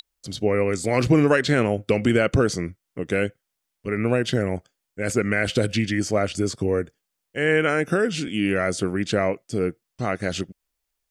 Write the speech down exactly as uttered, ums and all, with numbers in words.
some spoilers. As long as you put it in the right channel, don't be that person, okay? Put it in the right channel. That's at mash.gg slash Discord. And I encourage you guys to reach out to Podcasters